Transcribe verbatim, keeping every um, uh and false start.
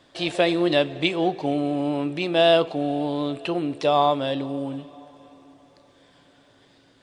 فينبئكم بما كنتم تعملون